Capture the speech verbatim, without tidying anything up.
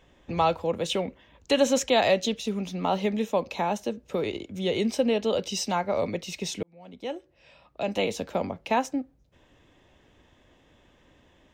en meget kort version. Det, der så sker, er, at Gypsy, hun sådan meget hemmelig får en kæreste på, via internettet, og de snakker om, at de skal slå moren ihjel. Og en dag så kommer kæresten